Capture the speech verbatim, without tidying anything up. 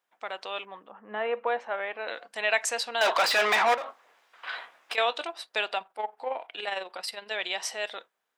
para todo el mundo. Nadie puede saber, tener acceso a una educación mejor que otros, pero tampoco la educación debería ser